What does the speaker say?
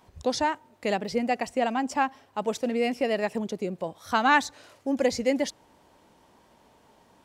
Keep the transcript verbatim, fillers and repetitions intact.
cosa que la presidenta de Castilla-La Mancha ha puesto en evidencia desde hace mucho tiempo. Jamás un presidente